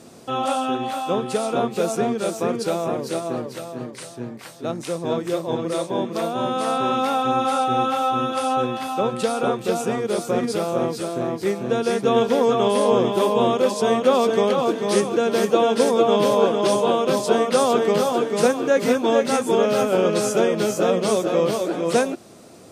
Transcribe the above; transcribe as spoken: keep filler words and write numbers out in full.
نوکرم به زیر پرچم لحظه های عمرم و من نوکرم به زیر پرچم این دل داغونو دوباره شیدا کن این دل داغونو دوباره شیدا کن زندگی ما نظر حسین زهرا کن